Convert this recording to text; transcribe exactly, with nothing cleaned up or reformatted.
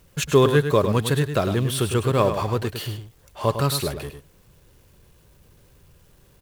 ଷ୍ଟୋରରେ କର୍ମଚାରୀ ତାଲିମ ସୁଯୋଗର ଅଭାବ ଦେଖି ହତାଶ ଲାଗେ।